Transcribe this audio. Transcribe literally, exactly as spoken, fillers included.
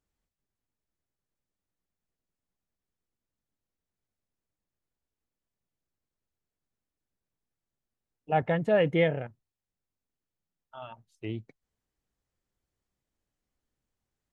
La cancha de tierra. Ah, sí.